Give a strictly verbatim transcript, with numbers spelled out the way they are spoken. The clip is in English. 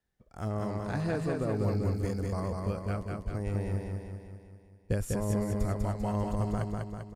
Um, I had something I wanted to vent about, but I was playing that song talking about my mom.